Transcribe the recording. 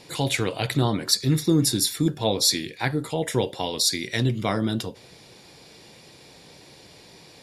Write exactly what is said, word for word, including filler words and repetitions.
Cultural economics influences food policy, agricultural policy, and environmental